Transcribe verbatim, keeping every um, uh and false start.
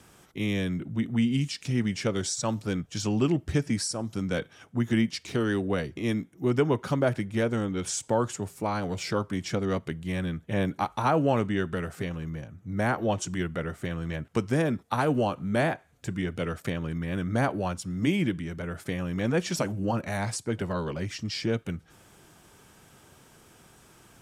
And we, we each gave each other something, just a little pithy something that we could each carry away. And well, then we'll come back together and the sparks will fly and we'll sharpen each other up again. And, and I, I want to be a better family man. Matt wants to be a better family man. But then I want Matt to be a better family man. And Matt wants me to be a better family man. That's just like one aspect of our relationship. And